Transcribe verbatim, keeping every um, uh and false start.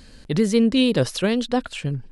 It is indeed a strange doctrine.